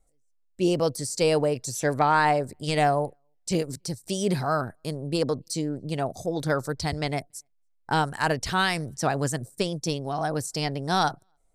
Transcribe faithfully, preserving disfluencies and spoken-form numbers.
be able to stay awake, to survive, you know, to, to feed her and be able to, you know, hold her for ten minutes um, at a time. So I wasn't fainting while I was standing up.